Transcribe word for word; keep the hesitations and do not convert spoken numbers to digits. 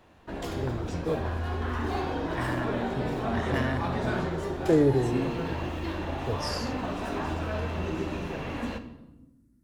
Pero, pues,